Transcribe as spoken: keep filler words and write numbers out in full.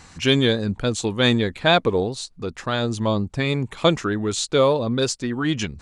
Virginia and Pennsylvania capitals, the Transmontane country was still a misty region.